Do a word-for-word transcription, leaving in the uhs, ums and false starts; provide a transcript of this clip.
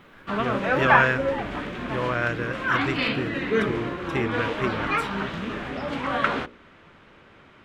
Jag, jag, är, jag är addicted till P ett.